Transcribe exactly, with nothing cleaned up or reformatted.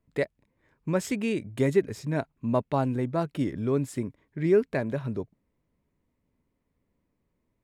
ꯇꯦ ꯃꯁꯤꯒꯤ ꯒꯦꯖꯦꯠ ꯑꯁꯤꯅ ꯃꯄꯥꯟ ꯂꯩꯕꯥꯛꯀꯤ ꯂꯣꯟꯁꯤꯡ ꯔꯤꯑꯦꯜ-ꯇꯥꯏꯝꯗ ꯍꯟꯗꯣꯛ